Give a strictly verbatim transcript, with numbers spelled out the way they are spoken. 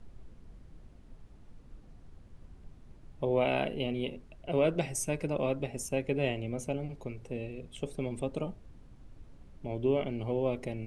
هو يعني اوقات بحسها كده، اوقات بحسها كده. يعني مثلا كنت شفت من فترة موضوع ان هو كان